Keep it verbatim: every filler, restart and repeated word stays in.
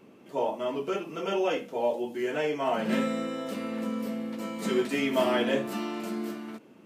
part. Now the, the middle eight part will be an A minor to a D minor